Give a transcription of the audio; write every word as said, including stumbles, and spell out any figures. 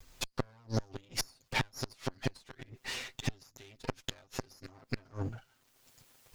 term release passes from history. His date of death is not known.